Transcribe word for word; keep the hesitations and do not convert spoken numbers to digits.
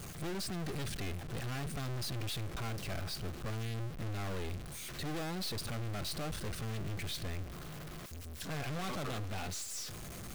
You're listening to I F T, the I Found This Interesting podcast with Brian and Ali. Two guys just talking about stuff they find interesting. Alright, I want to talk about vests.